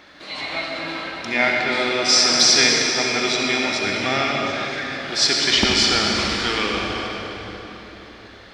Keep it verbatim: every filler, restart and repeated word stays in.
Nějak jsem si tam nerozuměl moc lidma, prostě přišel jsem k